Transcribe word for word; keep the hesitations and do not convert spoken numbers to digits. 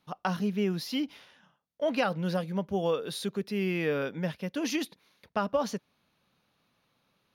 arriver aussi. On garde nos arguments pour, heu, ce côté, heu, mercato. Juste par rapport à cette